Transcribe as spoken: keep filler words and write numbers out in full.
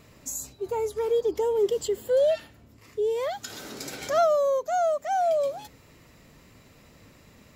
You guys ready to go and get your food? Yeah? Go, go, go!